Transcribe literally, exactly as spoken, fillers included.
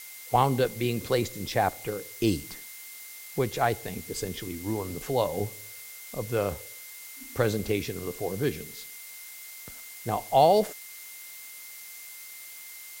wound up being placed in chapter eight, which I think essentially ruined the flow of the presentation of the four visions. Now, all